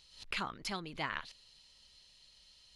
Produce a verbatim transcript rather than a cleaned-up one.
Come, tell me that.